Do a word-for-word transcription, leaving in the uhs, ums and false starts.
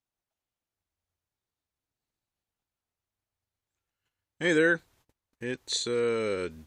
Hey there, it's uh,